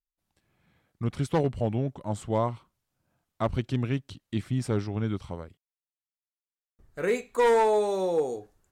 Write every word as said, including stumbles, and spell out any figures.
Notre histoire reprend donc un soir, après qu'Emeric ait fini sa journée de travail. Rico!